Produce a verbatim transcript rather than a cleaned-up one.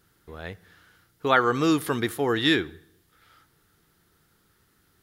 who I removed from before you.